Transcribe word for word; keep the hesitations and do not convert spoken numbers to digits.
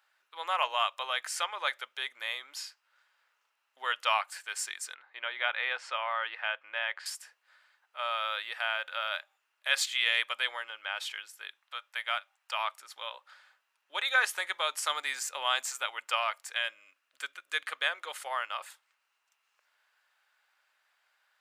well, not a lot, but like some of like the big names were docked this season. You know, you got A S R, you had Next, uh, you had uh, S G A, but they weren't in Masters, they, but they got docked as well. What do you guys think about some of these alliances that were docked, and did, did Kabam go far enough?